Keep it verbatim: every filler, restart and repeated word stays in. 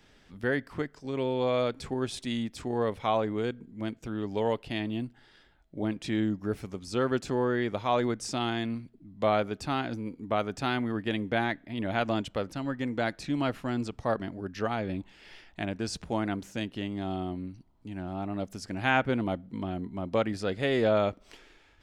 Very quick little uh, touristy tour of Hollywood. Went through Laurel Canyon, went to Griffith Observatory, the Hollywood sign. By the time by the time we were getting back, you know, had lunch. By the time we were getting back to my friend's apartment, we're driving, and at this point, I'm thinking, um, you know, I don't know if this is gonna happen. And my my my buddy's like, hey, uh,